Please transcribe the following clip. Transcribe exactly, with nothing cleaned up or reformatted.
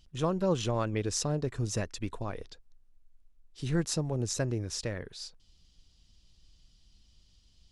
Jean Valjean made a sign to Cosette to be quiet. He heard someone ascending the stairs.